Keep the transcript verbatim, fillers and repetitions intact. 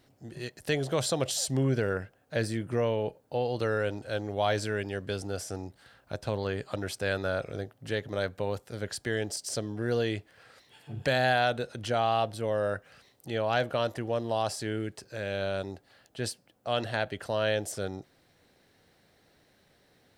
it, things go so much smoother as you grow older and, and wiser in your business. And I totally understand that. I think Jacob and I both have experienced some really bad jobs, or, you know, I've gone through one lawsuit and just unhappy clients. And